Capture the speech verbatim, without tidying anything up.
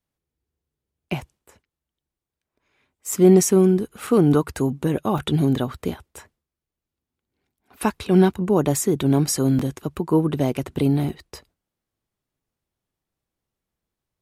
ett. Svinesund, sjunde oktober artonhundraåttioett. Facklorna på båda sidorna om sundet var på god väg att brinna ut.